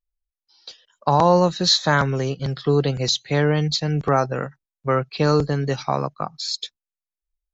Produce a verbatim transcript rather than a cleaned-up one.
All of his family, including his parents and brother, were killed in the Holocaust.